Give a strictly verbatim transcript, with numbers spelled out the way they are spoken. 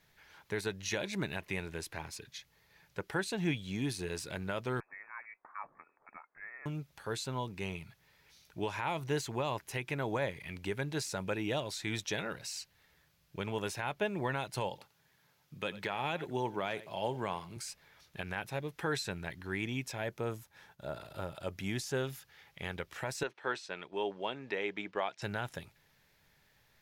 There's a judgment at the end of this passage. The person who uses another personal gain will have this wealth taken away and given to somebody else who's generous. When will this happen? We're not told. But God will right all wrongs, and that type of person, that greedy type of uh, uh, abusive and oppressive person, will one day be brought to nothing.